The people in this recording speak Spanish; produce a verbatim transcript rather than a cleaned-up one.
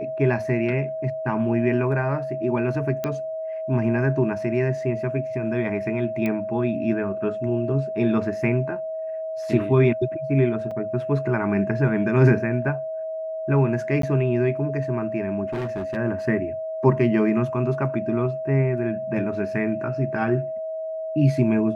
que la serie está muy bien lograda. Sí, igual los efectos, imagínate tú, una serie de ciencia ficción de viajes en el tiempo y, y de otros mundos en los sesenta sí fue Sí, bien difícil y los efectos pues claramente se ven de los sesenta. Lo bueno es que hay sonido y como que se mantiene mucho la esencia de la serie. Porque yo vi unos cuantos capítulos de, de, de los sesenta y tal, y sí me gustó.